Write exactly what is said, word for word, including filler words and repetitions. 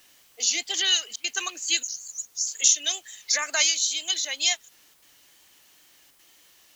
жеті мың сегіз жүз үшінің жағдайы жеңіл және